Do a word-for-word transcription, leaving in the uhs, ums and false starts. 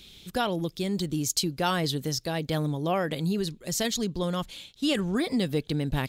You've got to look into these two guys, or this guy, Dellen Millard, and he was essentially blown off. He had written a victim impact